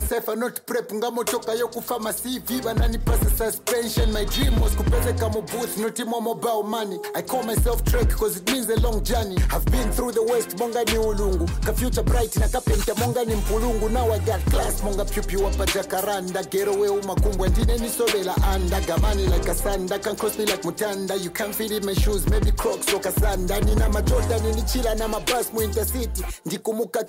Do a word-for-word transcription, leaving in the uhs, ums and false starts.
Cypher not prep ngamotoka yo ku pharmacy viva nani pass suspension. My dream was kupezeka mo booth not more mobile money. I call myself Trek cause it means a long journey. I've been through the west monga ni ulungu ka future bright na kapenta monga ni mpulungu. Now I got class monga pupi wapa jacaranda gero we umakungwa ndine ni sobela anda gamani like a sanda can cross me like mutanda. You can't fit in my shoes maybe Crocs or kasanda. Nina majorda nini chila na mabus mu intercity ndikumuka